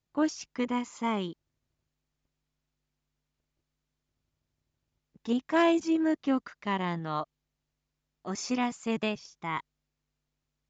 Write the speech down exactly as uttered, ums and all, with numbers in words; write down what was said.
お越しください。議会事務局からのお知らせでした。